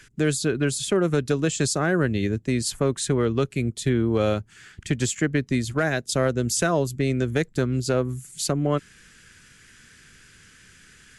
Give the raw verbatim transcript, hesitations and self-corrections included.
there's a, there's sort of a delicious irony that these folks who are looking to uh, to distribute these rats are themselves being the victims of someone